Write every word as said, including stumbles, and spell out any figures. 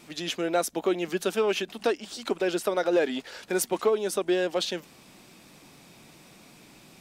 Widzieliśmy, Rena spokojnie wycofywał się tutaj i Hiko bodajże stał na galerii. Ten spokojnie sobie właśnie